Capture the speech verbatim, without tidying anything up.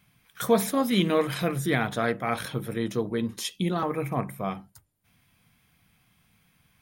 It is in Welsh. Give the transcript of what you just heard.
Chwythodd un o'r hyrddiadau bach hyfryd o wynt i lawr y rhodfa.